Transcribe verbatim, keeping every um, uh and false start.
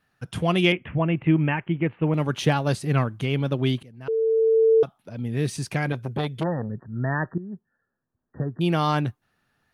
A twenty-eight twenty-two, Mackey gets the win over Chalice in our game of the week. And now, I mean, this is kind of the big game. It's Mackey taking on